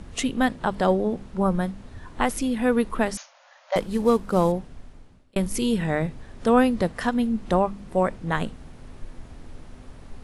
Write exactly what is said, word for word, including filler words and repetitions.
treatment of the old woman, I see her request that you will go and see her during the coming dark fortnight.